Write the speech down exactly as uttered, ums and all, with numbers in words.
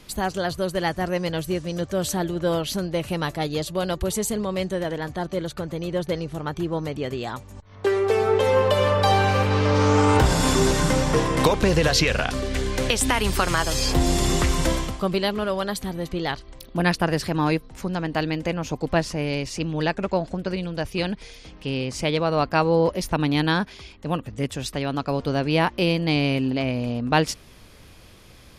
Estas las dos de la tarde menos diez minutos. Saludos de Gema Calles. Bueno, pues es el momento de adelantarte los contenidos del informativo Mediodía. COPE de la Sierra. Estar informado. Con Pilar Noro. Buenas tardes, Pilar. Buenas tardes, Gema. Hoy fundamentalmente nos ocupa ese simulacro conjunto de inundación que se ha llevado a cabo esta mañana, bueno, que de hecho se está llevando a cabo todavía en el eh, embalse